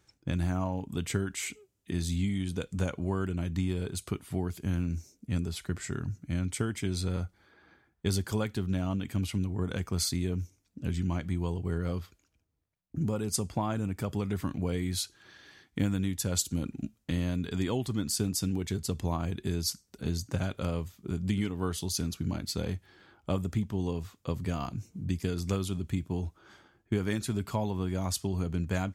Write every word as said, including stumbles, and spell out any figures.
and how the church is used, that, that word and idea is put forth in, in the scripture. And church is a, is a collective noun that comes from the word ecclesia, as you might be well aware of. But it's applied in a couple of different ways in the New Testament, and the ultimate sense in which it's applied is is that of the universal sense, we might say, of the people of, of God, because those are the people who have answered the call of the gospel, who have been baptized